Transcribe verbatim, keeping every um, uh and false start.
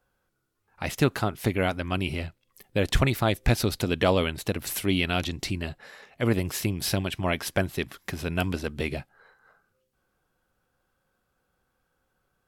I still can't figure out the money here. There are twenty-five pesos to the dollar instead of three in Argentina. Everything seems so much more expensive because the numbers are bigger.